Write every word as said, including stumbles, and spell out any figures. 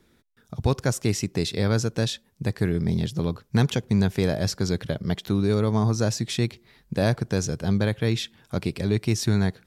A podcast készítés élvezetes, de körülményes dolog. Nem csak mindenféle eszközökre meg stúdióra van hozzá szükség, de elkötelezett emberekre is, akik előkészülnek,